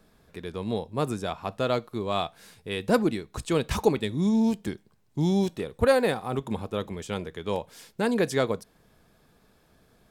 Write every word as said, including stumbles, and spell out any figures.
けれども、まずじゃあ働くは、えー、W 口をねタコみたいにうーってうーってやる。これはね歩くも働くも一緒なんだけど、何が違うか